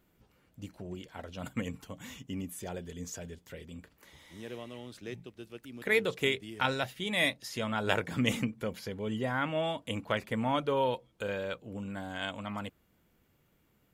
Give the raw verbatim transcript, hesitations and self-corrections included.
di cui al ragionamento iniziale dell'insider trading. Credo che alla fine sia un allargamento, se vogliamo, e in qualche modo eh, un, una manipolazione